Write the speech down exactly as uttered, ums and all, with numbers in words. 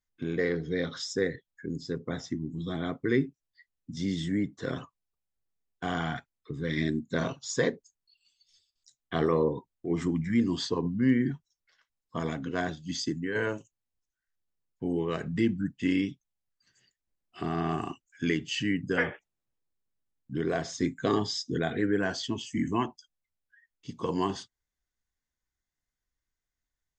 les versets, je ne sais pas si vous vous en rappelez, dix-huit à vingt-sept. Alors, aujourd'hui, nous sommes mûrs par la grâce du Seigneur pour débuter en l'étude de la séquence de la révélation suivante qui commence